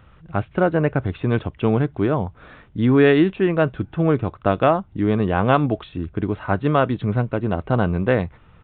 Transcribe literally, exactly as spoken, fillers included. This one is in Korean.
아스트라제네카 백신을 접종을 했고요. 이후에 일주일간 두통을 겪다가 이후에는 양암복시 그리고 사지마비 증상까지 나타났는데